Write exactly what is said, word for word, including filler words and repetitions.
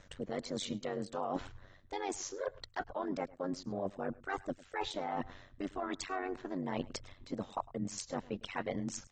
with her till she dozed off. Then I slipped up on deck once more for a breath of fresh air before retiring for the night to the hot and stuffy cabins.